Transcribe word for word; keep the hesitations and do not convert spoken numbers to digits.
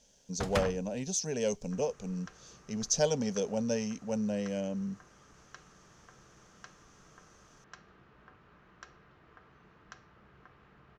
away, and he just really opened up, and he was telling me that when they when they um